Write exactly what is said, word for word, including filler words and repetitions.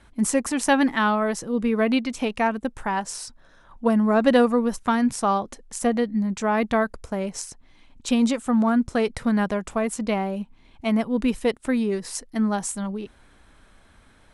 In six or seven hours, it will be ready to take out of the press. When rub it over with fine salt, set it in a dry, dark place, change it from one plate to another twice a day, and it will be fit for use in less than a week.